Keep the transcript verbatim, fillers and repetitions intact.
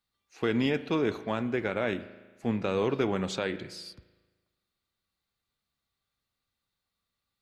Fue nieto de Juan de Garay, fundador de Buenos Aires.